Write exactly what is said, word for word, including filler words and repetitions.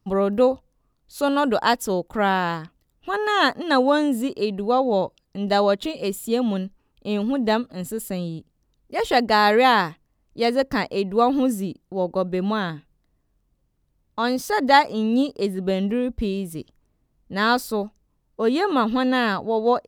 Brodo, so no do atew koraa. Hwana na wonzi eduwa wo ndawɔtwe esiemu nhu dam nsesan yi. Yehwɛ gare a yɛdze ka eduwa ho zi wɔ gɔbemu a ɔnhyɛ da nyi edzibandur pii dze. Nanso oye ma hɔn a wɔwɔ